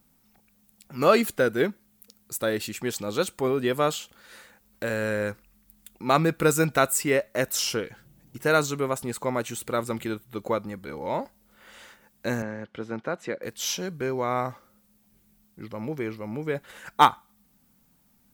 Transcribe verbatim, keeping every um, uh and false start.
No i wtedy staje się śmieszna rzecz, ponieważ e, mamy prezentację E trzy. I teraz, żeby was nie skłamać, już sprawdzam, kiedy to dokładnie było. E, prezentacja E trzy była... Już wam mówię, już wam mówię. A!